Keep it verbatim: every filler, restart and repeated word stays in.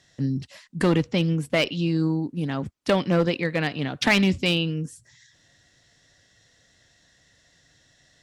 and go to things that you, you know, don't know that you're going to, you know, try new things.